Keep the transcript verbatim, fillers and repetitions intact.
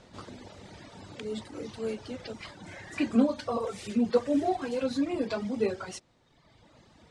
Двоє, двоє діток. Ну от допомога, я розумію, там буде якась.